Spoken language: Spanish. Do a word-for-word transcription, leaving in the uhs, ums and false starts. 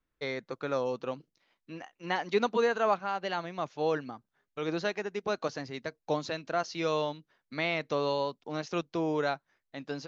esto, que lo otro. Na- na- yo no podía trabajar de la misma forma, porque tú sabes que este tipo de cosas necesita concentración, método, una estructura.